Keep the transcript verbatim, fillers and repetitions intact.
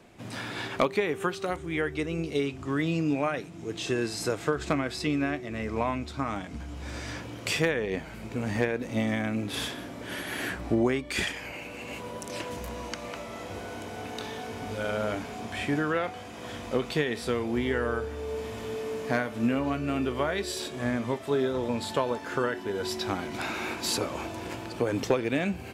Okay, first off we are getting a green light, which is the first time I've seen that in a long time. Okay, I'm going ahead and wake the computer rep. Okay, so we are have no unknown device, and hopefully it'll install it correctly this time. So let's go ahead and plug it in.